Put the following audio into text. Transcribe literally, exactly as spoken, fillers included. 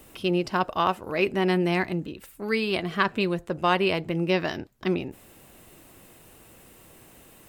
bikini top off right then and there and be free and happy with the body I'd been given. I mean,